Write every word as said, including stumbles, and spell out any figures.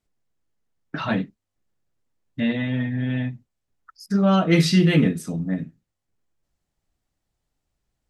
はい。ええ、普通は エーシー 電源ですもんね。